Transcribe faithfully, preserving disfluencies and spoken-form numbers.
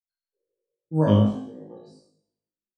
What? Uh,